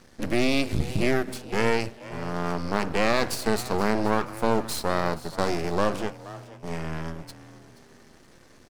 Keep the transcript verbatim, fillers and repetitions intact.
to be here today. Uh, my dad says to Landmark folks uh, to tell you he loves you. And